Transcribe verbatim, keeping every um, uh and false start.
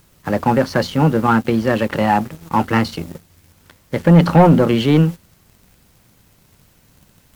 à la conversation devant un paysage agréable en plein sud. Les fenêtres rondes d'origine